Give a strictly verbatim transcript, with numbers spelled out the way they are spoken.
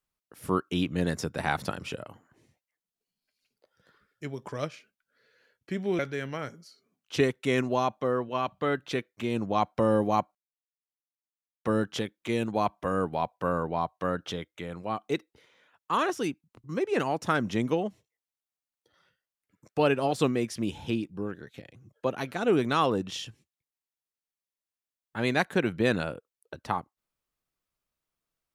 for eight minutes at the halftime show. It would crush. People with their minds. Chicken Whopper, Whopper, chicken Whopper, Whopper, chicken Whopper, Whopper, Whopper, chicken Whopper. It honestly, maybe an all-time jingle, but it also makes me hate Burger King. But I got to acknowledge, I mean, that could have been a, a top